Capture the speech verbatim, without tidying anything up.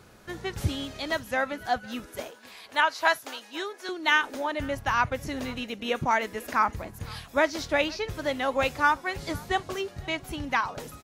fifteen in observance of Youth Day. Now, trust me, you do not want to miss the opportunity to be a part of this conference. Registration for the No Grade Conference is simply fifteen dollars.